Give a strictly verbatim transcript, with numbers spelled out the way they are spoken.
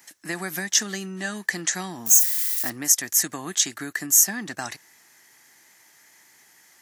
There were virtually no controls, and Mister Tsubouchi grew concerned about it.